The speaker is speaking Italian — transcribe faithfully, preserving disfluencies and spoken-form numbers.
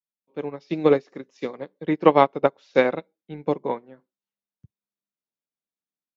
Per una singola iscrizione ritrovata ad Auxerre, in Borgogna.